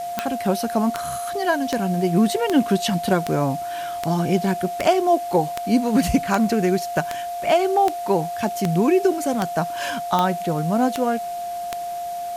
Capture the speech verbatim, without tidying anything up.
하루 결석하면 큰일 나는 줄 알았는데 요즘에는 그렇지 않더라고요. 어, 애들 학교 빼먹고, 이 부분이 강조되고 싶다. 빼먹고 같이 놀이동산 왔다. 아이들이 얼마나 좋아할까.